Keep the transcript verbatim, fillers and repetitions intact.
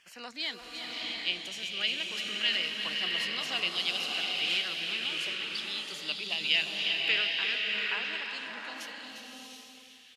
Hacerlas bien. Entonces no hay la costumbre de, por ejemplo, si uno sale, no lleva su cartera, lo que no, no, sus espejitos, su lápiz labial, pero a ver, hazla rápido,